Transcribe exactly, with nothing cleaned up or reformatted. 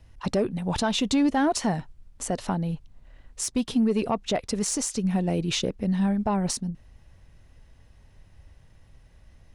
"I don't know what I should do without her," said Fanny, speaking with the object of assisting her ladyship in her embarrassment.